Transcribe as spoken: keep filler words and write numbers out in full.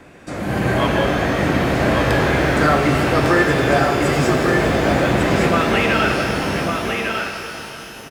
Now we've upgraded the valve. He's upgraded the valve. Come on, lean on.